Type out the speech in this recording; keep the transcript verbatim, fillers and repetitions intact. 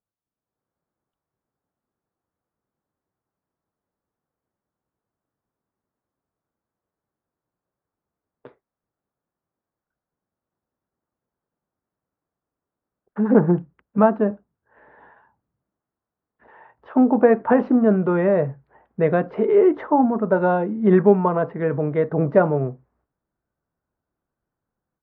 맞아요. 천구백팔십 년도에 내가 제일 처음으로다가 일본 만화책을 본 게 동자몽.